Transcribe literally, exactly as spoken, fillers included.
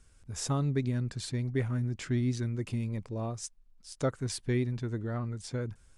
The sun began to sink behind the trees, and the king at last stuck the spade into the ground and said,